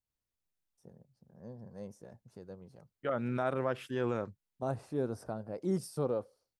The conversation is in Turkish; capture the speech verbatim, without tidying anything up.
Neyse bir şey demeyeceğim. Gönder başlayalım. Başlıyoruz kanka. İlk soru.